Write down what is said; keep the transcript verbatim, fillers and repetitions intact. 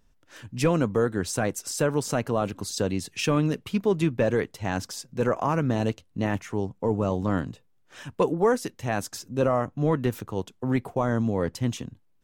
Jonah Berger cites several psychological studies showing that people do better at tasks that are automatic, natural, or well-learned, but worse at tasks that are more difficult or require more attention.